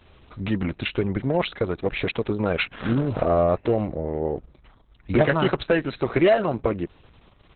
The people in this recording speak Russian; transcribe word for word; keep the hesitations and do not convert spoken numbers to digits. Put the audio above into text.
к гибели, ты что-нибудь можешь сказать? Вообще, что ты знаешь ну, о том, при каких знаю. обстоятельствах реально он погиб?